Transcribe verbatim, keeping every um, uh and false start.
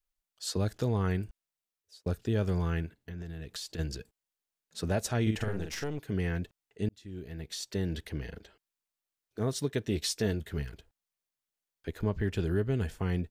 select the line, select the other line, and then it extends it. So that's how you turn the trim command into an extend command. Now let's look at the extend command. If I come up here to the ribbon, I find